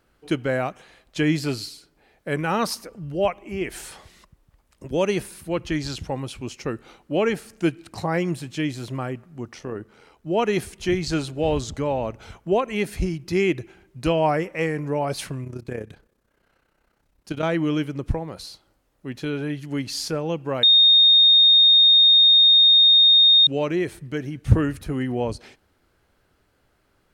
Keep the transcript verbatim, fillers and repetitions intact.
about Jesus and asked, what if? What if what Jesus promised was true? What if the claims that Jesus made were true? What if Jesus was God? What if he did die and rise from the dead? Today we live in the promise. We, today we celebrate what if, but he proved who he was.